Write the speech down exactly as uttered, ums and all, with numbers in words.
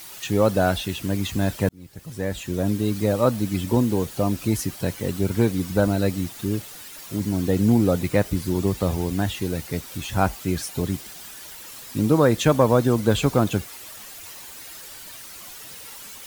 első adás és megismerkednétek az első vendéggel. Addig is gondoltam, készítek egy rövid bemelegítő, úgymond egy nulladik epizódot, ahol mesélek egy kis háttérsztorit. Én Dobai Csaba vagyok, de sokan csak